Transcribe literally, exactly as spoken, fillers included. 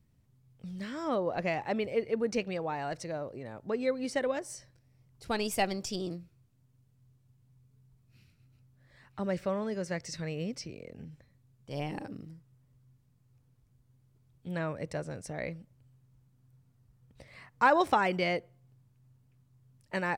No. Okay. I mean, it, it would take me a while. I have to go, you know. What year you said it was? twenty seventeen. Oh, my phone only goes back to twenty eighteen. Damn. No, it doesn't. Sorry. I will find it. And I,